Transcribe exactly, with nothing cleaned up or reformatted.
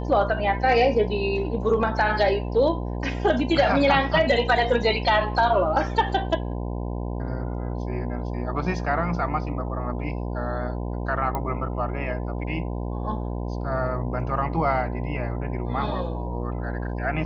loh ternyata ya jadi ibu rumah tangga itu lebih tidak menyenangkan daripada kerja di kantor loh. Benar sih, benar sih. Aku sih sekarang sama sih Mbak kurang lebih uh, karena aku belum berkeluarga ya, tapi uh, bantu orang tua. Jadi ya udah di rumah walaupun nggak ada kerjaan nih